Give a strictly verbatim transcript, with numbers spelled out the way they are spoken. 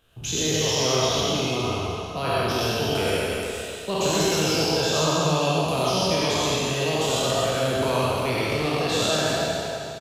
Psikososiaalista ilman aikuisten tukea. Lapsen ystävyyssuhteessa on